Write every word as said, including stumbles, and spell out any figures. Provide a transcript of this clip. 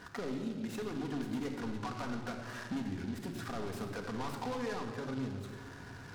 И беседовать будем с директором департамента недвижимости цифровой СНТ Подмосковья Федором Немцевым.